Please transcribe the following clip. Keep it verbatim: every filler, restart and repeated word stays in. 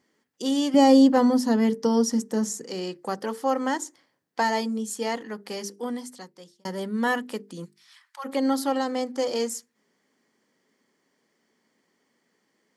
Y de ahí vamos a ver todas estas eh, cuatro formas para iniciar lo que es una estrategia de marketing, porque no solamente es